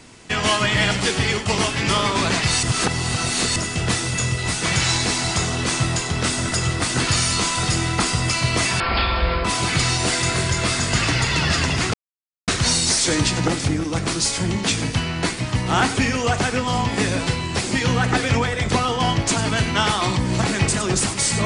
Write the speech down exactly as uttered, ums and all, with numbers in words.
Stranger, I don't feel like I'm a stranger. I feel like I belong here. Feel like I've been waiting for a long time, and now I can tell you some stories.